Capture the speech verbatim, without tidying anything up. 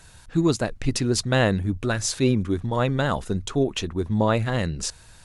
Who was that pitiless man who blasphemed with my mouth and tortured with my hands?